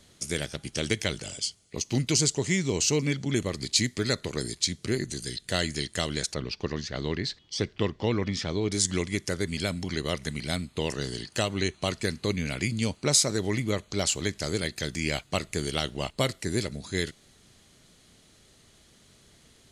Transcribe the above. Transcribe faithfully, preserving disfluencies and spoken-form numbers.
de la capital de Caldas. Los puntos escogidos son el Boulevard de Chipre, la Torre de Chipre, desde el C A I del Cable hasta los Colonizadores, Sector Colonizadores, Glorieta de Milán, Boulevard de Milán, Torre del Cable, Parque Antonio Nariño, Plaza de Bolívar, Plazoleta de la Alcaldía, Parque del Agua, Parque de la Mujer,